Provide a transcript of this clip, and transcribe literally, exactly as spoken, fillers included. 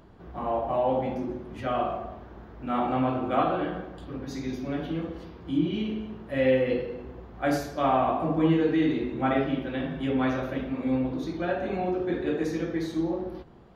a, a óbito já na, na madrugada, né, foram perseguidos por Netinho, e é, a, a companheira dele, Maria Rita, né, ia mais à frente em uma motocicleta e uma outra, a terceira pessoa